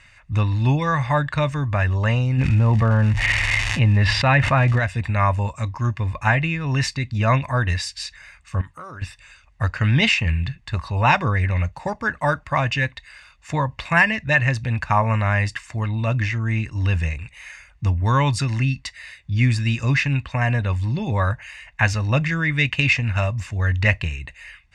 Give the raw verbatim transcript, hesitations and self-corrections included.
The Lure hardcover by Lane Milburn. In this sci-fi graphic novel, a group of idealistic young artists from Earth are commissioned to collaborate on a corporate art project for a planet that has been colonized for luxury living. The world's elite use the ocean planet of Lure as a luxury vacation hub for a decade.